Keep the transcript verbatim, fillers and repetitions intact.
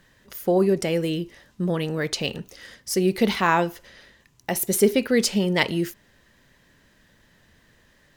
for your daily morning routine. So you could have a specific routine that you